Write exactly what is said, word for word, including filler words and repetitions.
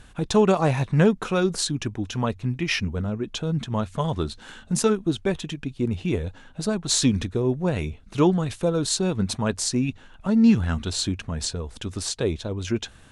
I told her I had no clothes suitable to my condition when I returned to my father's, and so it was better to begin here, as I was soon to go away, that all my fellow servants might see I knew how to suit myself to the state I was returning.